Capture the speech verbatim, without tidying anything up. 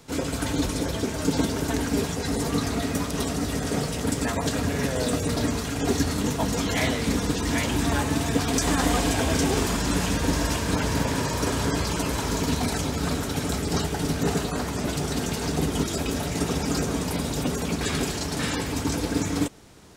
Nào một cái phòng nhảy này hay.